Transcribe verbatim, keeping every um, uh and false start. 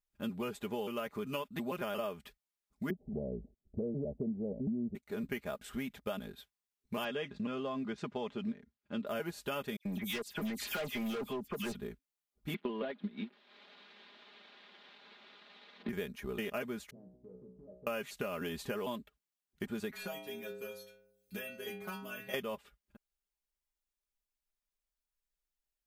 And worst of all, I could not do what I loved, which was play rock and roll music and pick up sweet bunnies. My legs no longer supported me, and I was starting to get some exciting local publicity. People liked me. Eventually, I was transferred to a five-star restaurant. It was exciting at first. Then they cut my head off.